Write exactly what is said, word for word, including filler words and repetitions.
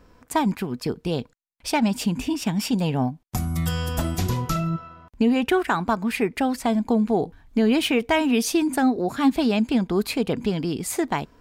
赞助酒店。下面请听详细内容。纽约州长办公室周三公布，纽约市单日新增武汉肺炎病毒确诊病例四百